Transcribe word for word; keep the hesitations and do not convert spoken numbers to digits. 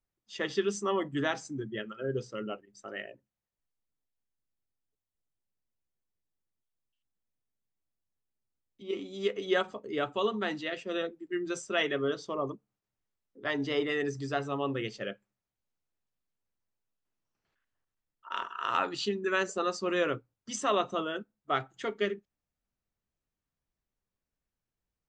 Şaşırırsın ama gülersin de bir yandan. Öyle sorular diyeyim sana yani. Y- y- yap- yapalım bence ya. Şöyle birbirimize sırayla böyle soralım. Bence eğleniriz. Güzel zaman da geçer hep. A- Abi şimdi ben sana soruyorum. Bir salatalığın bak çok garip